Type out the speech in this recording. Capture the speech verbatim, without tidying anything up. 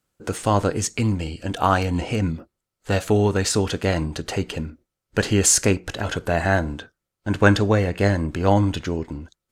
The Father is in me, and I in him. Therefore they sought again to take him. But he escaped out of their hand, and went away again beyond Jordan,